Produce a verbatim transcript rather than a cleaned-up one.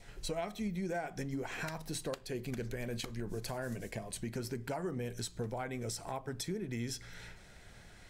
So after you do that, then you have to start taking advantage of your retirement accounts, because the government is providing us opportunities